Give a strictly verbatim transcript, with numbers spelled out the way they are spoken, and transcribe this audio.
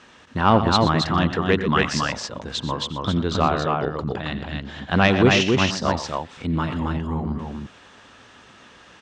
Now was my time to rid myself of this most undesirable companion, and I wished myself in my own room.